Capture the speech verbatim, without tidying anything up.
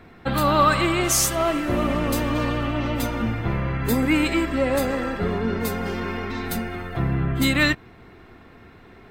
우리 이대로 길을